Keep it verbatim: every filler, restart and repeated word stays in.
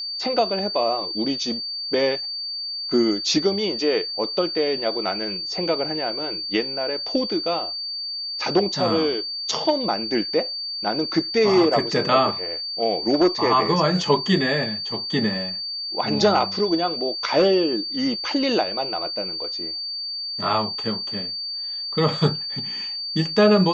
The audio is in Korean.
생각을 해봐. 우리 집에 그 지금이 이제 어떨 때냐고 나는 생각을 하냐면 옛날에 포드가 자동차를 아, 처음 만들 때 나는 아, 그때라고 생각을 그때다. 해. 어, 로버트에 아, 그거 완전 대해서. 적기네. 적기네. 완전 어. 앞으로 그냥 뭐 갈, 이 팔릴 날만 남았다는 거지. 아, 오케이, 오케이. 그럼 일단은 뭐